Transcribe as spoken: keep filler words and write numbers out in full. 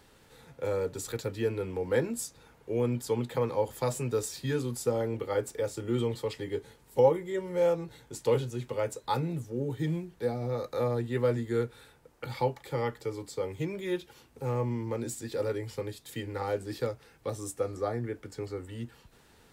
äh, des retardierenden Moments. Und somit kann man auch fassen, dass hier sozusagen bereits erste Lösungsvorschläge vorgegeben werden. Es deutet sich bereits an, wohin der äh, jeweilige Hauptcharakter sozusagen hingeht. Ähm, man ist sich allerdings noch nicht final sicher, was es dann sein wird, beziehungsweise wie